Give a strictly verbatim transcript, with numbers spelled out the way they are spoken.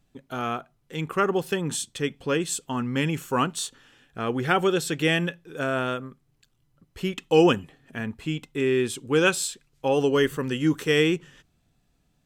Uh, incredible things take place on many fronts. Uh, we have with us again um, Pete Owen, and Pete is with us all the way from the U K.